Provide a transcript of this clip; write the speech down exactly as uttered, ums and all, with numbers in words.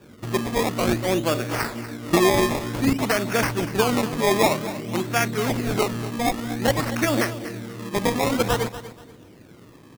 owned by the family, who will seek and just and throw him to a wall. In fact, the reason is, let us kill him. But the